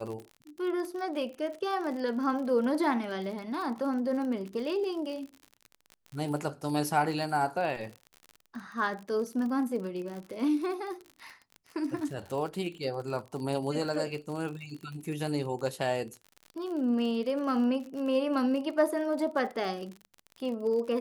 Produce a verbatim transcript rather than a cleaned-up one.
करो। फिर उसमें दिक्कत क्या है? मतलब हम दोनों जाने वाले हैं ना, तो हम दोनों मिलके ले लेंगे। नहीं मतलब तुम्हें साड़ी लेना आता है? हाँ तो उसमें कौन सी बड़ी बात है। अच्छा तो ठीक है, मतलब तुम्हें, मुझे लगा कि तुम्हें भी कंफ्यूजन ही होगा शायद। नहीं, मेरे मम्मी मेरी मम्मी की पसंद मुझे पता है कि वो कैसे